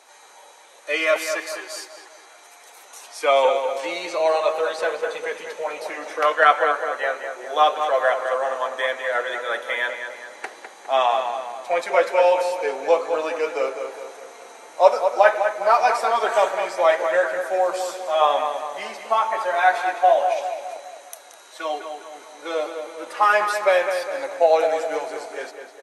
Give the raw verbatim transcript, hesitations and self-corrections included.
A F sixes. So these are on the thirty-seven, thirteen fifty, twenty-two Trail Grappler. Again, love the Trail Grapplers. I run them on damn near everything that I can. Um, twenty-two by twelves, they look really good. The, the other, like, like not like some other companies like American Force. Um, these pockets are actually polished. So the the time spent and the quality of these wheels is, is